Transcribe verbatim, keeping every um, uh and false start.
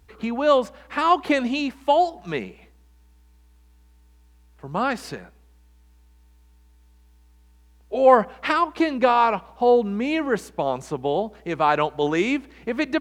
he wills, how can he fault me for my sin? Or how can God hold me responsible if I don't believe? If it